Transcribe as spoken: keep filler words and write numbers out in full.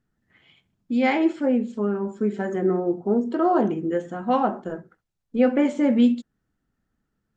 E aí foi, foi, eu fui fazendo o controle dessa rota e eu percebi